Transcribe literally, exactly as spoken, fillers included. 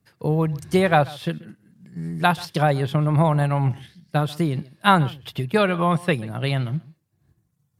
Och deras lastgrejer som de har när de lastar in. Annars tycker jag det var en fin arena.